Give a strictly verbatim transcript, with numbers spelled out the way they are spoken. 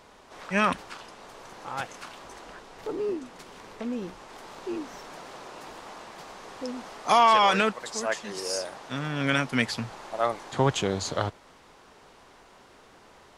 Yeah. Hi. For me. For me. Please. Please. Oh, no torches. Exactly, yeah. mm, I'm gonna have to make some. I don't... Torches? Uh